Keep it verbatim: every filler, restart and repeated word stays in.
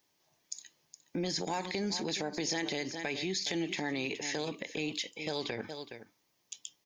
Miz Watkins was represented by Houston attorney Philip H. Hilder.